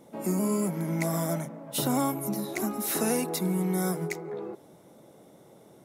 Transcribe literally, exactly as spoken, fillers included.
You in the morning, show me there's nothing fake to you now.